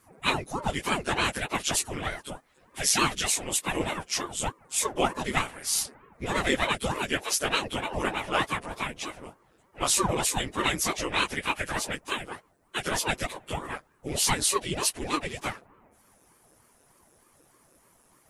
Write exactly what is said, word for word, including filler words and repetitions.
Ha un cubo di tanta matria per ciascun lato, e si erge su uno sparone roccioso sul bordo di Varys. Non aveva la torre di avvistamento neppure Merlota a proteggerlo, ma solo la sua imponenza geometrica che trasmetteva, e trasmette tuttora, un senso di inespugnabilità.